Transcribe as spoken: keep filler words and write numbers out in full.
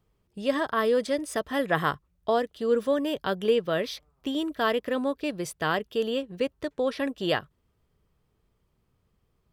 यह आयोजन सफल रहा और क्यूर्वो ने अगले वर्ष तीन कार्यक्रमों के विस्तार के लिए वित्तपोषण किया।